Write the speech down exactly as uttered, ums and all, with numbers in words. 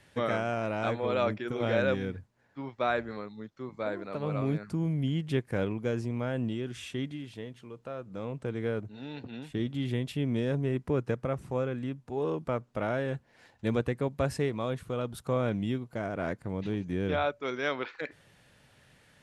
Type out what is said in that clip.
Mano, na Caraca, moral, aquele muito lugar era maneiro. muito vibe, mano. Muito vibe, Pô, na tava moral mesmo. muito mídia, cara. Lugarzinho maneiro, cheio de gente, lotadão, tá ligado? Uhum. Cheio de gente mesmo. E aí, pô, até pra fora ali, pô, pra praia. Lembro até que eu passei mal, a gente foi lá buscar um amigo. Caraca, uma doideira. Ah, tu lembra?